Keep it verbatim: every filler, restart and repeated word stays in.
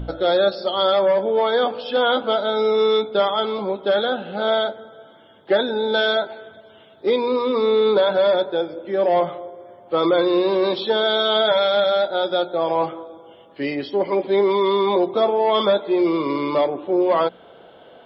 يسعى وهو يخشى فأنت عنه تلهى كلا إنها تذكرة فمن شاء ذكره في صحف مكرمة مرفوعة.